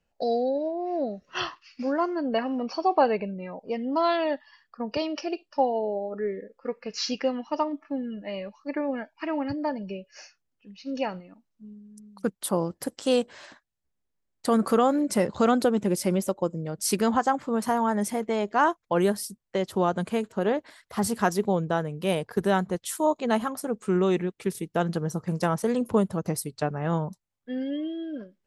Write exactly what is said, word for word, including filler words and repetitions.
오, 몰랐는데 한번 찾아봐야 되겠네요. 옛날 그런 게임 캐릭터를 그렇게 지금 화장품에 활용을, 활용을 한다는 게 좀 신기하네요. 음, 그쵸. 특히 전 그런, 제, 그런 점이 되게 재밌었거든요. 지금 화장품을 사용하는 세대가 어렸을 때 좋아하던 캐릭터를 다시 가지고 온다는 게 그들한테 추억이나 향수를 불러일으킬 수 있다는 점에서 굉장한 셀링 포인트가 될 수 있잖아요. 음.